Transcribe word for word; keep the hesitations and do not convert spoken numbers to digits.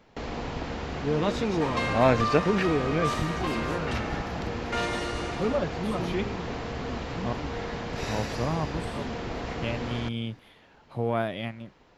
여자친구가 아 진짜? 거기서 연애 진짜 얼마나 지금 혹시? 아, 아 없어. يعني هو يعني